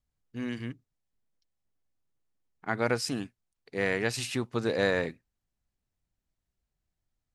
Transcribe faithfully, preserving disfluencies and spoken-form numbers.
Uhum. Agora sim, é, já assistiu Poder, é,